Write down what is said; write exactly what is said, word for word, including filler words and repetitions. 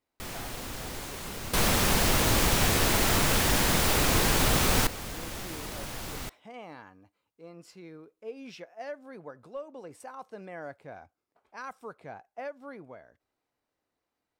Japan, into Asia, everywhere, globally, South America, Africa, everywhere.